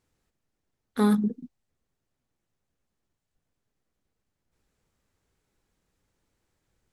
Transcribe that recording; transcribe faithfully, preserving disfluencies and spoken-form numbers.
Ah,